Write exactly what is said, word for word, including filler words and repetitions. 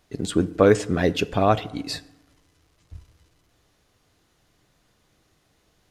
with both major parties.